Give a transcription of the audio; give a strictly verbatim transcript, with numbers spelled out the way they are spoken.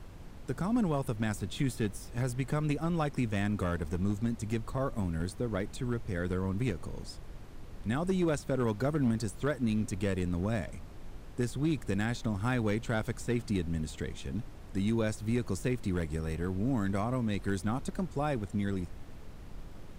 The Commonwealth of Massachusetts has become the unlikely vanguard of the movement to give car owners the right to repair their own vehicles. Now the U S federal government is threatening to get in the way. This week, the National Highway Traffic Safety Administration, the U S vehicle safety regulator, warned automakers not to comply with nearly